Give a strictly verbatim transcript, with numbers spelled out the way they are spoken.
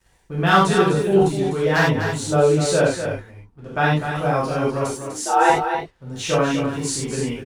We mounted at a forty degree angle, slowly circling, with the bank of clouds over us to the side and the shine we could see beneath.